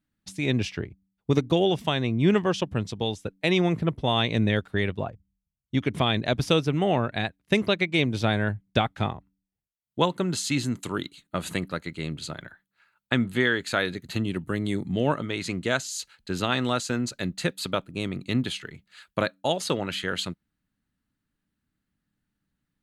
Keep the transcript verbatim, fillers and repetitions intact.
the industry with a goal of finding universal principles that anyone can apply in their creative life. You could find episodes and more at think like a game designer dot com. Welcome to Season three of Think Like a Game Designer. I'm very excited to continue to bring you more amazing guests, design lessons, and tips about the gaming industry. But I also want to share some